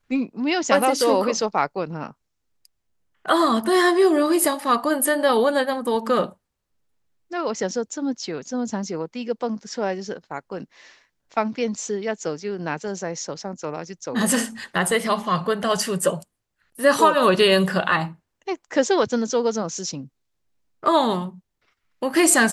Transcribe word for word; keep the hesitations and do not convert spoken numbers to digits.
你没有想到外接说我会说出口。法棍哈？哦，对啊，没有人会讲法棍，真的，我问了那么多个。那我想说这么久这么长久，我第一个蹦出来就是法棍，方便吃，要走就拿着在手上走了就走了。拿着拿着一条法棍到处走，在画我面我觉得也很可爱。哎，可是我真的做过这种事情。哦，我可以想